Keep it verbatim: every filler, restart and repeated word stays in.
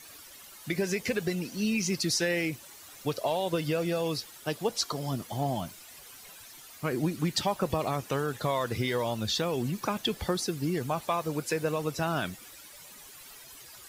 Because it could have been easy to say, with all the yo-yos, like, what's going on? Right? We, we talk about our third card here on the show. You got to persevere. My father would say that all the time.